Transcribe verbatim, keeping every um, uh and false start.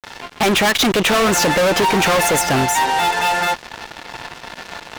and traction control and stability control systems.